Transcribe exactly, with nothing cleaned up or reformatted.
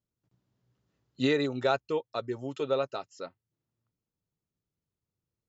Ieri un gatto ha bevuto dalla tazza.